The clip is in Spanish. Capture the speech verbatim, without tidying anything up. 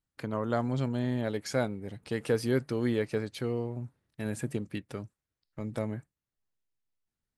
Que no hablamos, hombre, Alexander. ¿Qué, qué ha sido de tu vida? ¿Qué has hecho en este tiempito? Contame.